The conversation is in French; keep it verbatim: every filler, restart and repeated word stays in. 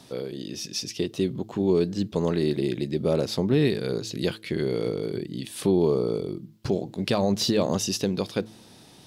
Heu, il c'est c'est ce qui a été beaucoup, heu, dit pendant les les les débats à l'Assemblée, heu, c'est-à-dire que, heu, il faut, heu, pour garantir un système de retraite